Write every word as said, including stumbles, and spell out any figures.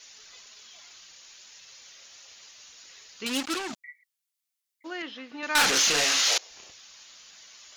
Ты не грубая, жизнерадостная.